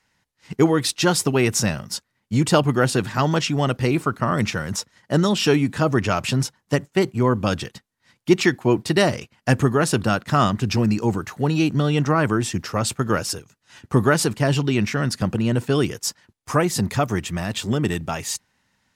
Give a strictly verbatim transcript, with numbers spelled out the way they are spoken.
It works just the way it sounds. You tell Progressive how much you want to pay for car insurance, and they'll show you coverage options that fit your budget. Get your quote today at Progressive dot com to join the over twenty-eight million drivers who trust Progressive. Progressive Casualty Insurance Company and Affiliates. Price and coverage match limited by